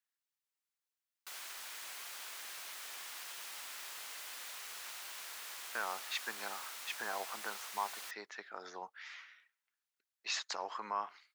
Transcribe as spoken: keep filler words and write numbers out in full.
Ja, ich bin ja ich bin ja auch in der Informatik tätig, also ich sitze auch immer